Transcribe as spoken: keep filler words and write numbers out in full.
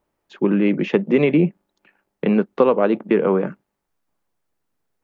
واللي بيشدني ليه ان الطلب عليه كبير قوي يعني.